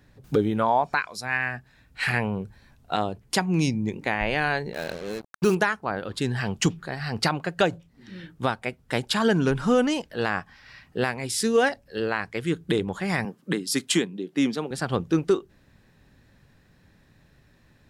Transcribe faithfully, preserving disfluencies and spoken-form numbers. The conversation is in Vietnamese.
Bởi vì nó tạo ra hàng uh, trăm nghìn những cái uh, tương tác và ở trên hàng chục, cái hàng trăm các kênh. Ừ. Và cái cái challenge lớn hơn ấy là là ngày xưa ấy là cái việc để một khách hàng để dịch chuyển để tìm ra một cái sản phẩm tương tự